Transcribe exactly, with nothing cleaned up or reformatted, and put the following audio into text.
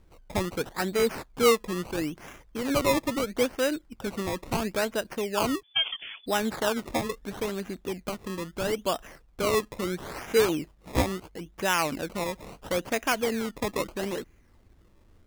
conflict, and there's still tension. Even though it's a bit different, because, you know, Tom does that to one, one seven can't look the same as he did back in the day, but they can sing hands down, okay? So check out their new project when it